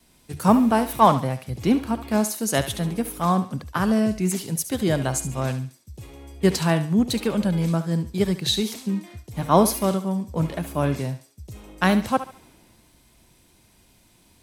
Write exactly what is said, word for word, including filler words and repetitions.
Willkommen bei Frauenwerke, dem Podcast für selbstständige Frauen und alle, die sich inspirieren lassen wollen. Hier teilen mutige Unternehmerinnen ihre Geschichten, Herausforderungen und Erfolge. Ein Podcast